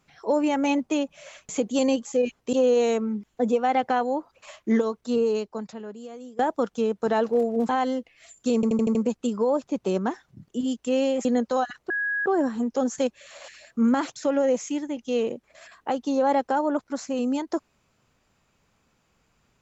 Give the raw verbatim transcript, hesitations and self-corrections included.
Obviamente se tiene que llevar a cabo lo que Contraloría diga, porque por algo hubo un tal que investigó este tema y que tienen todas las pruebas. Entonces, más solo decir de que hay que llevar a cabo los procedimientos